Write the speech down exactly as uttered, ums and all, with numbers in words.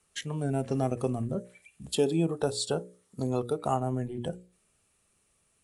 പരീക്ഷണം ഇതിനകത്ത് നടക്കുന്നുണ്ട്. ചെറിയൊരു ടെസ്റ്റ് നിങ്ങൾക്ക് കാണാൻ വേണ്ടിയിട്ട്